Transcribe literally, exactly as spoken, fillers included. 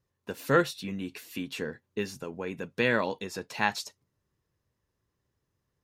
The first unique feature is the way the barrel is attached.